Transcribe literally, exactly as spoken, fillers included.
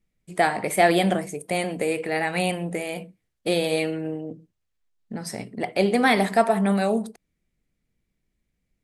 que sea bien resistente, claramente. Em, no sé, la- el tema de las capas no me gusta.